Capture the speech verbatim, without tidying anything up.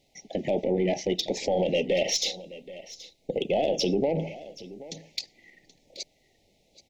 and help elite athletes perform at their best. There you go. That's a good one. That's a good one.